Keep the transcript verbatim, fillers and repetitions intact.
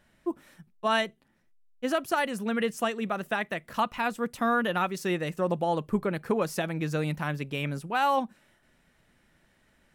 but his upside is limited slightly by the fact that Kupp has returned, and obviously they throw the ball to Puka Nacua seven gazillion times a game as well.